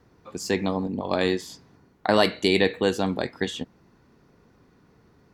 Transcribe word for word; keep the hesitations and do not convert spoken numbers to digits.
The Signal and the Noise. I like Dataclysm by Christian.